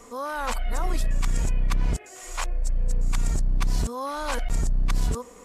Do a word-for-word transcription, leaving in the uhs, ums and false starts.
Oh, now we. So, so.